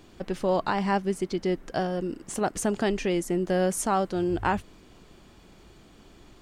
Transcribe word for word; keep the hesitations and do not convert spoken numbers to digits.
Before I have visited um, some countries in the southern Africa.